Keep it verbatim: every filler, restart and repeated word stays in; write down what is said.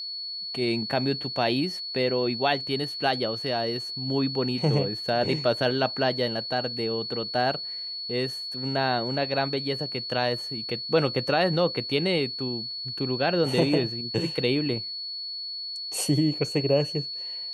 que en cambio tu país, pero igual tienes playa, o sea, es muy bonito estar y pasar la playa en la tarde o trotar. Es una, una gran belleza que traes y que, bueno, que traes, no, que tiene tu, tu lugar donde vives. Es increíble. Sí, José, gracias.